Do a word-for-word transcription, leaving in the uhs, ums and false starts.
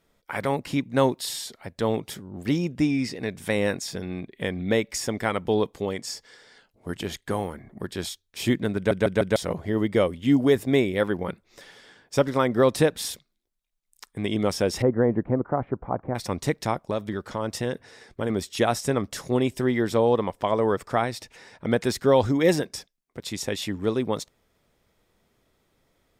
I don't keep notes. I don't read these in advance and, and make some kind of bullet points. We're just going. We're just shooting in the duh, duh, duh, duh. So here we go. You with me, everyone. Subject line, girl tips. And the email says, hey, Granger, came across your podcast on TikTok. Love your content. My name is Justin. I'm twenty-three years old. I'm a follower of Christ. I met this girl who isn't, but she says she really wants to.